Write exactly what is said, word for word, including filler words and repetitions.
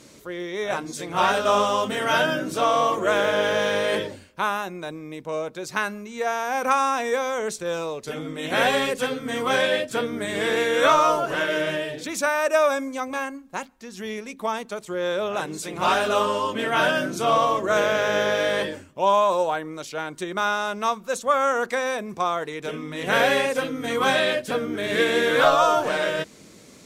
free and sing high-low, me Renzo Ray. And then he put his hand yet higher still, to me hey, to me way, to me oh way. She said, oh, um, young man, that is really quite a thrill, and sing high-low, me Renzo Ray. Oh, I'm the shanty man of this working party, to me hey, to me way, to me oh way.